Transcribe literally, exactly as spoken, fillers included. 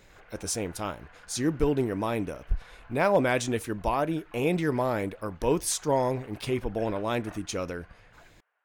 at the same time. So you're building your mind up. Now imagine if your body and your mind are both strong and capable and aligned with each other.